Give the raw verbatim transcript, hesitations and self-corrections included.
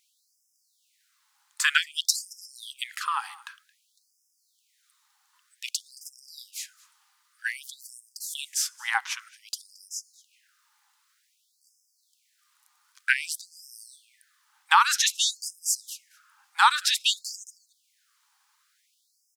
Tonight, in kind, reaction. Not as just not as just